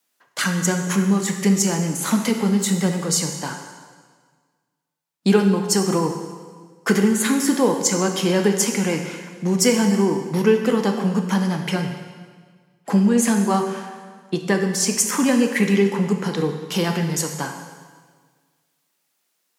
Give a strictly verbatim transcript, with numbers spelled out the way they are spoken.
당장 굶어 죽든지 하는 선택권을 준다는 것이었다. 이런 목적으로 그들은 상수도 업체와 계약을 체결해 무제한으로 물을 끌어다 공급하는 한편 곡물상과 이따금씩 소량의 귀리를 공급하도록 계약을 맺었다.